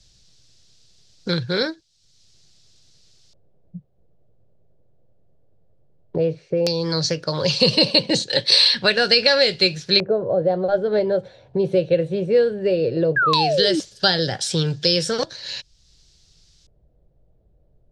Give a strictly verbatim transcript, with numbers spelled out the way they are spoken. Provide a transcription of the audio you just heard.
Ujú. Ese no sé cómo es. Bueno, déjame, te explico, o sea, más o menos mis ejercicios de lo que es la espalda sin peso.